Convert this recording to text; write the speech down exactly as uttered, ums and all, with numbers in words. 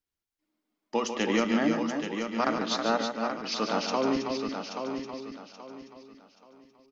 Posteriorment, va restar sota sòl.